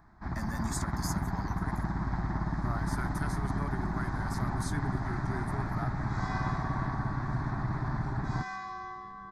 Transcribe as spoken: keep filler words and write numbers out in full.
and then you start the cycle all over again. Right, so Tessa was nodding away there, so I'm assuming that you agree with all of that.